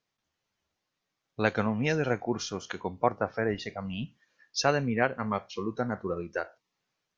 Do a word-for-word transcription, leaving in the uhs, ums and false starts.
L'economia de recursos que comporta fer eixe camí s'ha de mirar amb absoluta naturalitat.